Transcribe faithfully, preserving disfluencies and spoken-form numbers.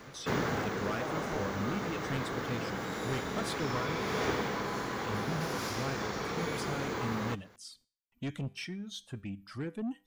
The driver for immediate transportation. Request a ride, and you have a driver curbside in minutes. You can choose to be driven